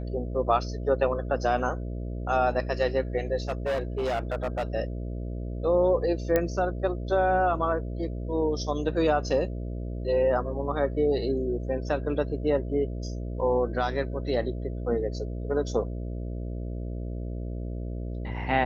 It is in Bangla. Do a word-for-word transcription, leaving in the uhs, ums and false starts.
কিন্তু ভার্সিটিও তেমন একটা যায় না। আহ, দেখা যায় যে ফ্রেন্ডের সাথে আর কি আড্ডা টাড্ডা দেয়। তো এই ফ্রেন্ড সার্কেলটা আমার আর কি একটু সন্দেহই আছে, যে আমার মনে হয় আর কি এই ফ্রেন্ড সার্কেলটা থেকে আর কি ও ড্রাগের প্রতি অ্যাডিক্টেড হয়ে গেছে, বুঝতে পেরেছো? হ্যাঁ,